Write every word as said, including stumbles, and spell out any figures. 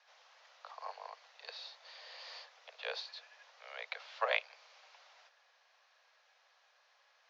Come on, yes. And just make a frame.